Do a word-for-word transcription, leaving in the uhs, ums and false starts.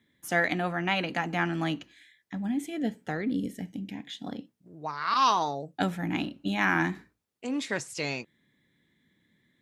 And overnight it got down in like, I want to say the thirties, I think, actually. Wow. Overnight. Yeah. Interesting.